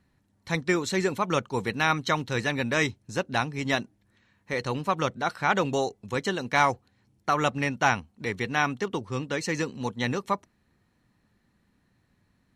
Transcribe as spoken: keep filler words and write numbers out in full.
Thành tựu xây dựng pháp luật của Việt Nam trong thời gian gần đây rất đáng ghi nhận. Hệ thống pháp luật đã khá đồng bộ với chất lượng cao, tạo lập nền tảng để Việt Nam tiếp tục hướng tới xây dựng một nhà nước pháp